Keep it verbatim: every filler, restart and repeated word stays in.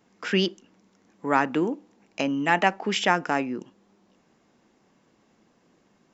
Crepe, Ladoo, and Nanakusa Gayu.